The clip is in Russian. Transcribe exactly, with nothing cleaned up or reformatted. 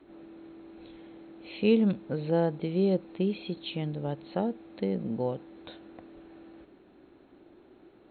фильмы за две тысячи двадцатый год